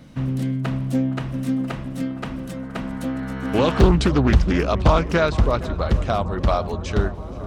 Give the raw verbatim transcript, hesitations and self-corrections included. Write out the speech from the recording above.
Welcome to The Weekly, a podcast brought to you by Calvary Bible Church.